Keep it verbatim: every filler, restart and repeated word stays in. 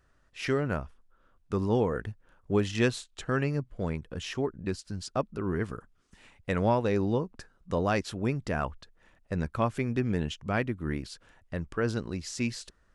Sure enough, the Lord was just turning a point a short distance up the river, and while they looked, the lights winked out, and the coughing diminished by degrees, and presently ceased